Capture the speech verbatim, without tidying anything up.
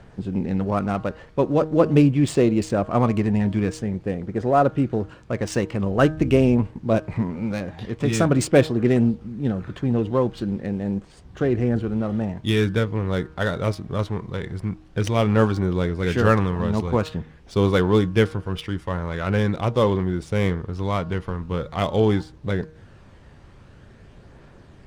and, and whatnot. But but what what made you say to yourself, I want to get in there and do that same thing? Because a lot of people, like I say, can like the game, but it takes yeah. somebody special to get in, you know, between those ropes and, and, and trade hands with another man. Yeah, it's definitely like I got that's that's one, like it's, it's a lot of nervousness, like it's like sure. adrenaline rush. No like, question. So it's like really different from street fighting. Like I didn't, I thought it was gonna be the same. It's a lot different, but I always like.